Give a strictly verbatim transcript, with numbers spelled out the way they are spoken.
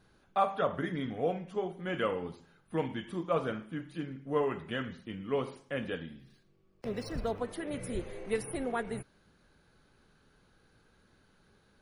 After bringing home twelve medals from the two thousand fifteen World Games in Los Angeles. This is the opportunity. We've seen what this